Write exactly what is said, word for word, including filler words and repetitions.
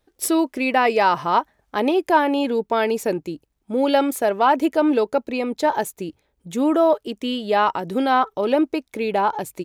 Jujutsu क्रीडायाः अनेकानि रूपाणि सन्ति, मूलं सर्वाधिकं लोकप्रियं च अस्ति जूडो इति, या अधुना ओलिम्पिक् क्रीडा अस्ति।